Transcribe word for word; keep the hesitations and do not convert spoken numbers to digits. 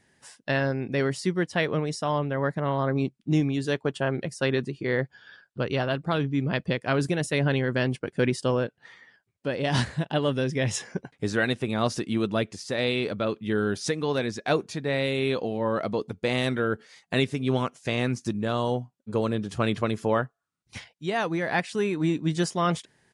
and they were super tight when we saw them. They're working on a lot of mu- new music, which I'm excited to hear. But yeah, that'd probably be my pick. I was going to say Honey Revenge, but Cody stole it. But yeah, I love those guys. Is there anything else that you would like to say about your single that is out today, or about the band, or anything you want fans to know going into twenty twenty-four? Yeah, we are actually, we, we just launched